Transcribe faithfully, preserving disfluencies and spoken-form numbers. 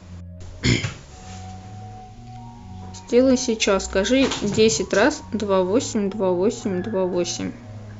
сделай сейчас скажи десять раз два восемь два восемь два восемь